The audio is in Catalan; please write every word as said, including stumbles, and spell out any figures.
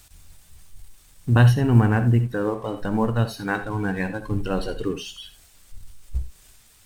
Va ser nomenat dictador pel temor del senat a una guerra contra els etruscs.